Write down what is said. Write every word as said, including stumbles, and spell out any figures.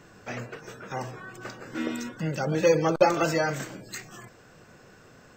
Ay, oh. Hmm, sabi sa'yo, magang kasi yan.